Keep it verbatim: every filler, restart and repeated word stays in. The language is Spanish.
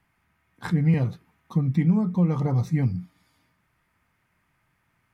Genial, continúa con la grabación.